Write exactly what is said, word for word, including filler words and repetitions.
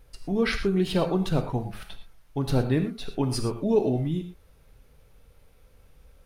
ursprünglicher Unterkunft unternimmt unsere Uromi